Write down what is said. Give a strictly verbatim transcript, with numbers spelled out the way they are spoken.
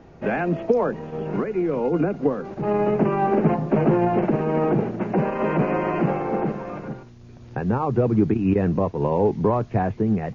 and Sports Radio Network. And now W B E N Buffalo, broadcasting at